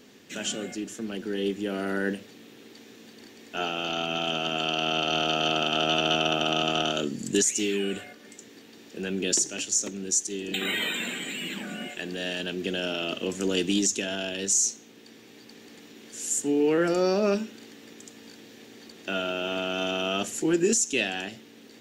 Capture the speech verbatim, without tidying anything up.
Professional dude from my graveyard. Uh, this dude. And then I'm gonna special summon this dude. And then I'm gonna overlay these guys. For, uh... Uh, for this guy.